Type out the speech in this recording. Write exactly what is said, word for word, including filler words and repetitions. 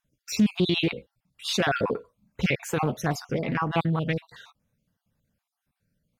T V show picks that I'm obsessed with it, and I'll then love it.